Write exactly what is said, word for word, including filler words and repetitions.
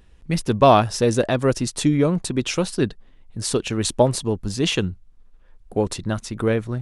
Mister Barr says that Everett is too young to be trusted in such a responsible position, quoted Natty gravely.